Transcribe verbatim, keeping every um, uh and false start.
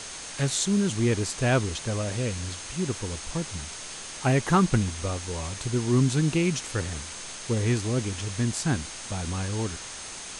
As soon as we had established Delahaye in his beautiful apartment, I accompanied Bavois to the rooms engaged for him, where his luggage had been sent by my order.